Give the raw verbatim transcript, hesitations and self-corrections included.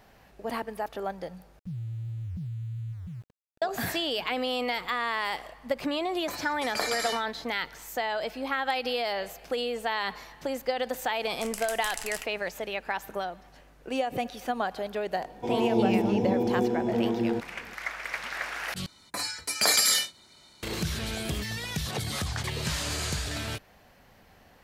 What happens after London? We'll see. I mean, uh, the community is telling us where to launch next. So if you have ideas, please, uh, please go to the site and, and vote out your favorite city across the globe. Leah, thank you so much. I enjoyed that. Thank Leah you. Leah there of TaskRabbit. Thank you.